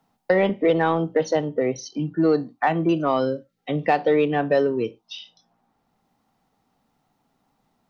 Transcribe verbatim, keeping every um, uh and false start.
Current renowned presenters include Andy Knoll and Katarina Belowich.